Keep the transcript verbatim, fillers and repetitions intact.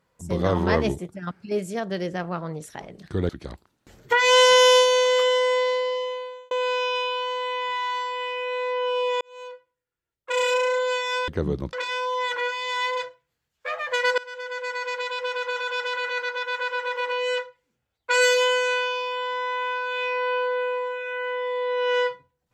C'est Bravo normal et c'était un plaisir de les avoir en Israël. Collègue.